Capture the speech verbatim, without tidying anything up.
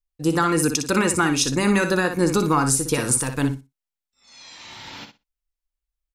od jedanaest do četrnaest, najviše dnevni od devetnaest do dvadeset jedan stepen.